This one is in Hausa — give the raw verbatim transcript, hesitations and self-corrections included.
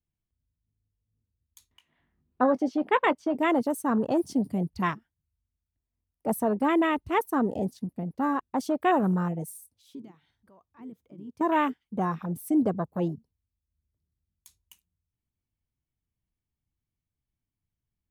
A wace shekara ce Ghana ta samu 'yancin kanta? Ƙasar Ghana ta samu 'yancin kanta a shekarar Maris shida ga alif ɗari tara da hamsin da bakwai.